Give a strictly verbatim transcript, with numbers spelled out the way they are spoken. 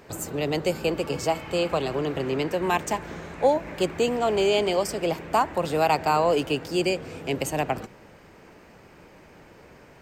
Simplemente gente que ya esté con algún emprendimiento en marcha o que tenga una idea de negocio que la está por llevar a cabo y que quiere empezar a partir.